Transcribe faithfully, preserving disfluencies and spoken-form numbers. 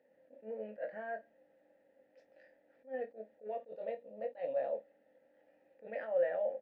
มึงแต่ถ้าไม่กูกูว่ากูจะไม่ไม่แต่งแล้วกูไม่เอาแล้ว